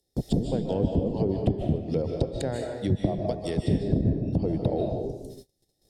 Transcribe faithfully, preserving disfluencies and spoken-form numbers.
請問我想去屯門良德街，要搭乜嘢車去到